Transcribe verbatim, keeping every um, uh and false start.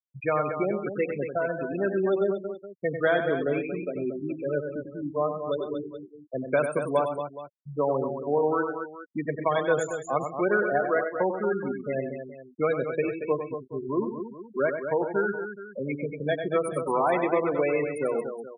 John Kim, for taking the time to interview with us. Congratulations on your deep N S C C run lately, and best of luck going forward. You can find us on Twitter at Rec Poker. You can join the Facebook group, Rec Poker, and you can connect with us in a variety of other ways. So